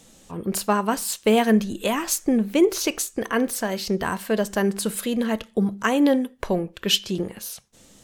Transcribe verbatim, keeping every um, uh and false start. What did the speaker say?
Und zwar, was wären die ersten winzigsten Anzeichen dafür, dass deine Zufriedenheit um einen Punkt gestiegen ist?